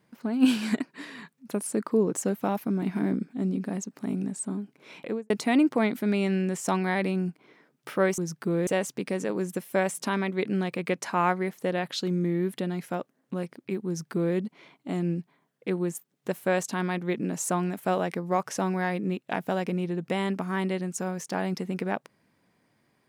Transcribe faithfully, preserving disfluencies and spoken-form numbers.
playing it. That's so cool. It's so far from my home and you guys are playing this song. It was a turning point for me in the songwriting process. Was good because it was the first time I'd written like a guitar riff that actually moved and I felt like it was good, and it was the first time I'd written a song that felt like a rock song where I ne- I felt like I needed a band behind it, and so I was starting to think about